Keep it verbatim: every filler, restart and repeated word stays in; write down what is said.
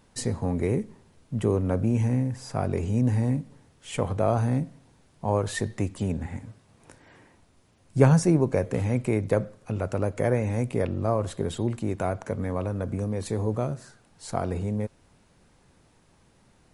से होंगे जो नबी हैं, सालेहीन हैं, शुहदा हैं और सिद्दीकीन हैं। यहाँ से ही वो कहते हैं कि जब अल्लाह ताला कह रहे हैं कि अल्लाह और उसके रसूल की इताअत करने वाला नबियों में से होगा, सालेहीन में